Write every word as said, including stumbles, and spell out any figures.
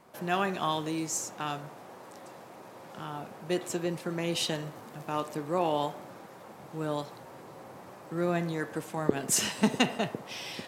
Knowing all these um, uh, bits of information about the role will ruin your performance.